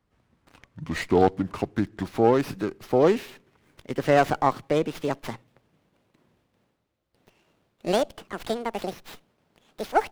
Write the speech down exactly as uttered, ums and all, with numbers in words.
Und das steht im Kapitel fünf, in den Versen acht b bis vierzehn. Lebt als Kinder des Lichts. Die Frucht